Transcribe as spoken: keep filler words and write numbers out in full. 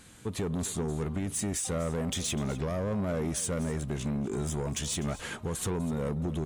odnosno u vrbici sa venčićima na glavama i sa neizbežnim zvončićima. U ostalom budu